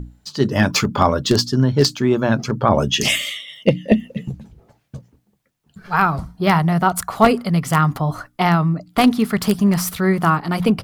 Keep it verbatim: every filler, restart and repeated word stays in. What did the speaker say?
anthropologist in the history of anthropology. Wow. Yeah, no, that's quite an example. Um, thank you for taking us through that. And I think